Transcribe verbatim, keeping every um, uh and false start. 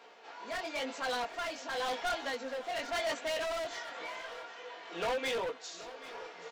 Ja li llença la faixa l'alcalde Josep Félix Ballesteros. nou minuts.